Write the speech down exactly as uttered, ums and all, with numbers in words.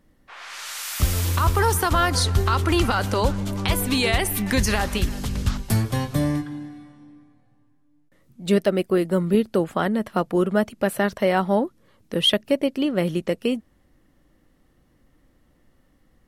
આપણો સમાજ, આપણી વાતો. S B S Gujarati. જો તમે કોઈ ગંભીર તોફાન અથવા પૂરમાંથી પસાર થયા હો તો શક્ય તેટલી વહેલી તકે